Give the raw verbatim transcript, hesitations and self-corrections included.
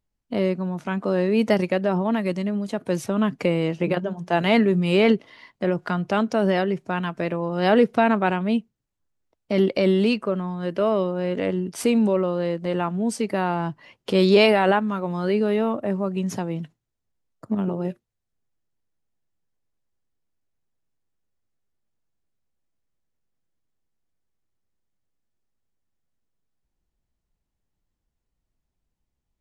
eh, como Franco De Vita, Ricardo Arjona, que tienen muchas personas, que Ricardo Montaner, Luis Miguel, de los cantantes de habla hispana, pero de habla hispana para mí, el, el ícono de todo, el, el símbolo de, de la música que llega al alma, como digo yo, es Joaquín Sabina. ¿Cómo lo veo?